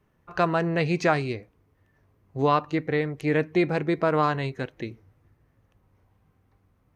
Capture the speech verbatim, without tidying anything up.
आपका मन नहीं चाहिए, वो आपके प्रेम की रत्ती भर भी परवाह नहीं करती।